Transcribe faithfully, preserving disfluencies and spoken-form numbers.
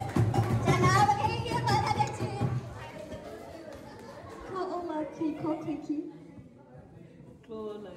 Jangan pakai dia pada kecil. Kau omaki kau kiki. Kau